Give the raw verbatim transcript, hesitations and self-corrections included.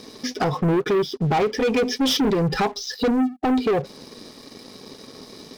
ist auch möglich, Beiträge zwischen den Tabs hin und her